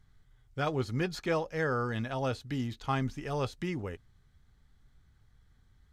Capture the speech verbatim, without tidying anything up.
That was mid-scale error in L S Bs times the L S B weight.